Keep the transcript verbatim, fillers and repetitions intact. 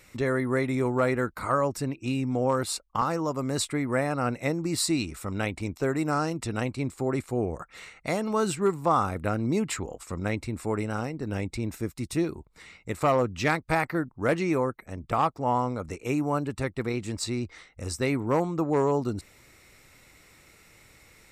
Dairy radio writer Carlton E. Morse, I Love a Mystery ran on N B C from nineteen thirty-nine to nineteen forty-four and was revived on Mutual from nineteen forty-nine to nineteen fifty-two. It followed Jack Packard, Reggie York, and Doc Long of the A one Detective Agency as they roamed the world and